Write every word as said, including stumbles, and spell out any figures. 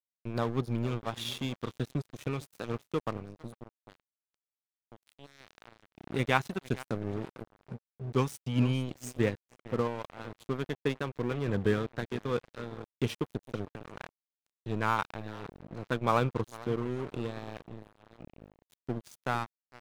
na úvod zmínil vaši profesní zkušenost z Evropského parlamentu. Jak já si to představuji, dost jiný svět. Pro člověka, který tam podle mě nebyl, tak je to uh, těžko představitelné. Že na, uh, na tak malém prostoru je spousta